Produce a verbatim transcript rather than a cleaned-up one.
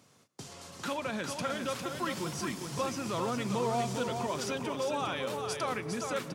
Coda has turned up the frequency. Buses are running more often across Central Ohio. Starting this September.